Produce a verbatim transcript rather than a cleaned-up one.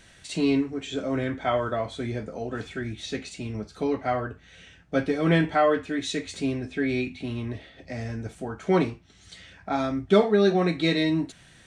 sixteen, which is Onan powered. Also, you have the older three sixteen, what's Kohler powered. But the Onan powered three sixteen, the three eighteen, and the four twenty. Um, don't really want to get into